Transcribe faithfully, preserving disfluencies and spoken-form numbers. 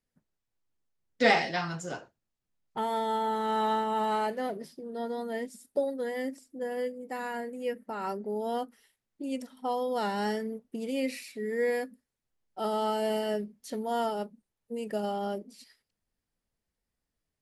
对，两个字。啊，那是那东德东德的意大利、法国、立陶宛、比利时，呃，什么那个